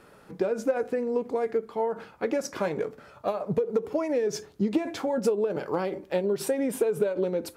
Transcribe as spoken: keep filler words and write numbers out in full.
Does that thing look like a car? I guess kind of. Uh, but the point is, you get towards a limit, right? And Mercedes says that limit's